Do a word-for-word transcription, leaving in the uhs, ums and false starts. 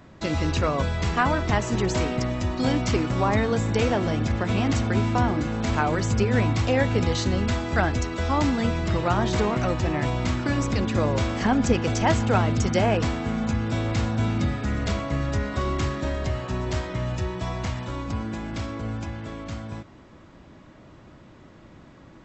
Control, power passenger seat, Bluetooth wireless data link for hands-free phone, power steering, air conditioning, front, HomeLink garage door opener, cruise control. Come take a test drive today.